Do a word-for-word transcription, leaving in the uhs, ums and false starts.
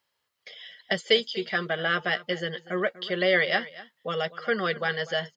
A sea cucumber larva is an auricularia, while a crinoid one is a